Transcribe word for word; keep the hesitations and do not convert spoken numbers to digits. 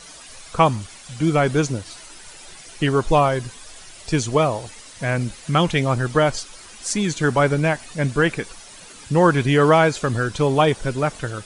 "Come, do thy business." He replied, "'Tis well," and, mounting on her breast, seized her by the neck and brake it, nor did he arise from her till life had left her.